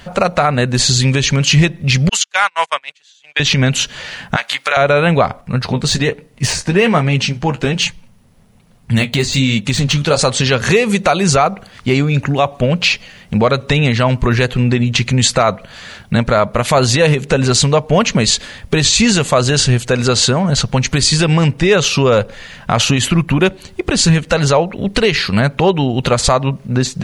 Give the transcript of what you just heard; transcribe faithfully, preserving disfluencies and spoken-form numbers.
tratar, né, desses investimentos, de, re, de buscar novamente esses investimentos aqui para Araranguá. Afinal de contas, seria extremamente importante, né, que, esse, que esse antigo traçado seja revitalizado, e aí eu incluo a ponte, embora tenha já um projeto no D E N I T aqui no estado, né, para fazer a revitalização da ponte, mas precisa fazer essa revitalização, né, essa ponte precisa manter a sua, a sua estrutura e precisa revitalizar o, o trecho, né, todo o traçado desse,